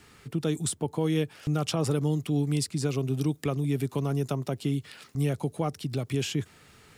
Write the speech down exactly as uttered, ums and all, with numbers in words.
Tutaj uspokoję. Na czas remontu Miejski Zarząd Dróg planuje wykonanie tam takiej niejako kładki dla pieszych.